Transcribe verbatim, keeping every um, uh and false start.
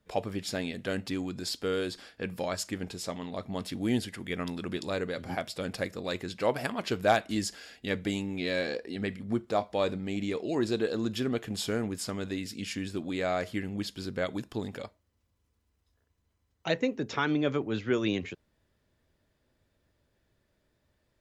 Popovich saying, yeah, don't deal with the Spurs, advice given to someone like Monty Williams, which we'll get on a little bit later about perhaps don't take the Lakers job. How much of that is, you know, being uh, you know, maybe whipped up by the media, or is it a legitimate concern with some of these issues that we are hearing whispers about with Pelinka? I think the timing of it was really interesting.